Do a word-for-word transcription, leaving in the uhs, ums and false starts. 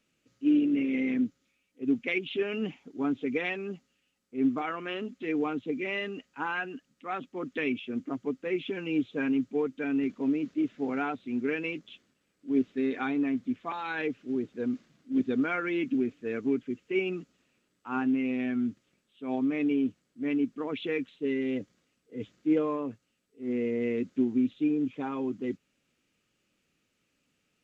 in um, education, once again, environment, uh, once again, and transportation. Transportation is an important uh, committee for us in Greenwich, with the I ninety-five, with the, with the Merit, with the Route fifteen, and um, so many, many projects uh, still uh, to be seen how they